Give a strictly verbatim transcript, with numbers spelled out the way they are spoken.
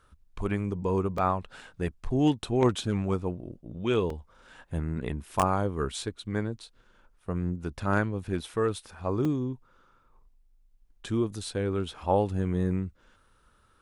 Putting the boat about, they pulled towards him with a will, and in five or six minutes from the time of his first halloo, two of the sailors hauled him in